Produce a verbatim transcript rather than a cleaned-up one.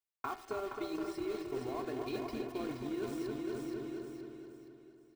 After being sealed for more than eighty-four years,